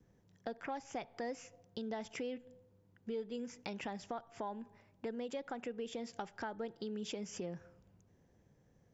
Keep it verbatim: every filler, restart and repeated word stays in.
Across sectors, industry, buildings and transport form the major contributions of carbon emissions here.